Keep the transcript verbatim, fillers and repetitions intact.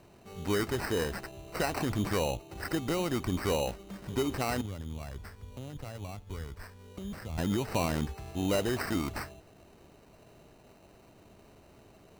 brake assist, traction control, stability control, daytime running lights, anti-lock brakes. Inside you'll find leather seats,